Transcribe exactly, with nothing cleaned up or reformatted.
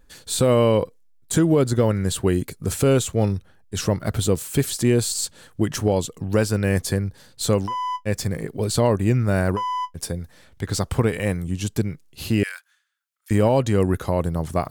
So, two words are going in this week. The first one is from episode fiftieth, which was resonating. So, resonating, it, well, it's already in there, resonating, because I put it in. You just didn't hear the audio recording of that